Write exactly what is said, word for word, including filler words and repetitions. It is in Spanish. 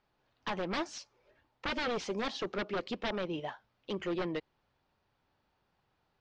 Además, puede diseñar su propio equipo a medida, incluyendo